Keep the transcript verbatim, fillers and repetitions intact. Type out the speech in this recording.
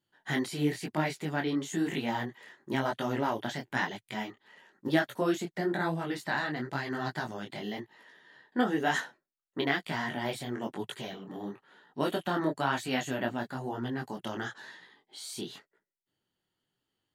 Hän siirsi paistivadin syrjään ja latoi lautaset päällekkäin. Jatkoi sitten rauhallista äänenpainoa tavoitellen. No hyvä, minä kääräisen loput kelmuun. Voit ottaa mukaasi ja syödä vaikka huomenna kotona. Si.